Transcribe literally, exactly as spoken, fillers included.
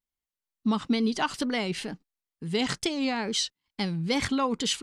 mag men niet achterblijven. Weg theehuis en weg Lotus